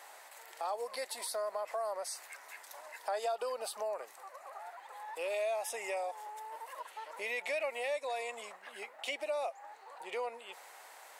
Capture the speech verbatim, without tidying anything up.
I will get you some, I promise. How y'all doing this morning? Yeah, I see y'all. You did good on your egg laying. You, you keep it up. You're doing... You,